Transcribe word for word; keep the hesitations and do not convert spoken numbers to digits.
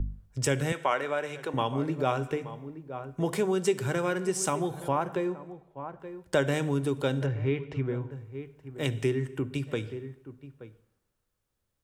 जॾहिं पाड़े वारे हिक मामूली ॻाल्हि ते मूंखे मुंहिंजे घर वारनि जे साम्हूं ख़्वार कयो, तॾहिं मुंहिंजो कंधु हेठि थी वियो ऐं दिलि टुटी पई।